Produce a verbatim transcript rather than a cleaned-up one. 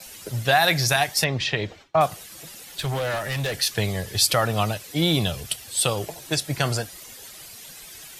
that exact same shape up to where our index finger is starting on an E note. So this becomes an